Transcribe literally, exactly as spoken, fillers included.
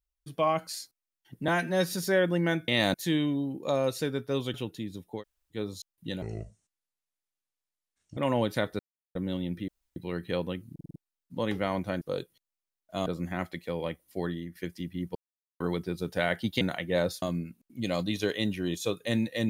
box. Not necessarily meant yeah. to uh, say that those are specialties, of course, because, you know, oh. I don't always have to a million people, people are killed, like Bloody Valentine, but uh, doesn't have to kill like forty, fifty people with his attack. He can, I guess. Um, you know, these are injuries. So, and, and